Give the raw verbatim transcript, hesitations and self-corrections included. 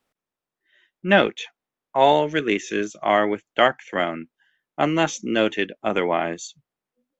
Note: all releases are with Darkthrone, unless noted otherwise.